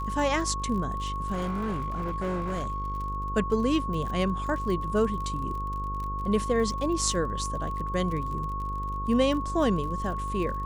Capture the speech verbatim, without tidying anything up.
If I ask too much, if I annoy you, I will go away. But believe me, I am heartily devoted to you, and if there is any service that I could render you, you may employ me without fear.